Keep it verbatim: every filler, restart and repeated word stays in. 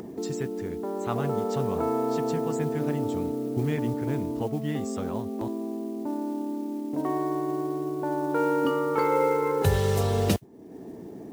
칠 세트 사만 이천 원 십칠 퍼센트 할인 중. 구매 링크는 더보기에 있어요.